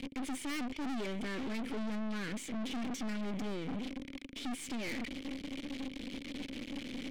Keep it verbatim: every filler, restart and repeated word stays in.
It's a sad pity of that likely young lass and Captain Ali Dean. He stared.